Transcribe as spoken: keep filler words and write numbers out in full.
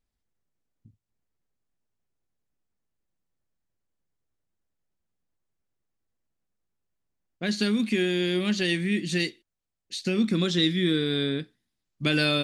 Ouais, je t'avoue que moi j'avais vu, j'ai, je t'avoue que moi j'avais vu euh, bah, la,